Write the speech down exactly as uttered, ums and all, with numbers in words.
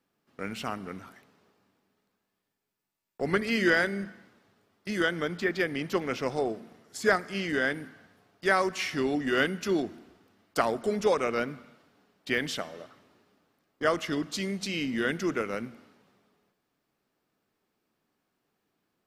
人山人海。我们议员议员们接见民众的时候，向议员要求援助找工作的人减少了，要求经济援助的人